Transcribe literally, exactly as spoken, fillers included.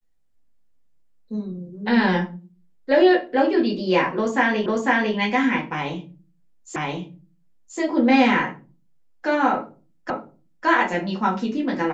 อือ่ามแล้วอยู่แล้วอยู่ดีๆอ่ะโรซาเล้งนั้นก็หายไปซึ่งคุณแม่อ่ะก็ก็ก็อาจจะมีความคิดที่เหมือนกับ